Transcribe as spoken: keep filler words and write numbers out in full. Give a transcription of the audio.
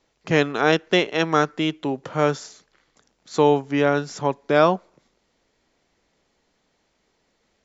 can I take M R T to Parc Sovereign Hotel